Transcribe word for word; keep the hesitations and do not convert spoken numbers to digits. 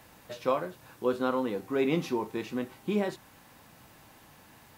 Charters was not only a great inshore fisherman, he has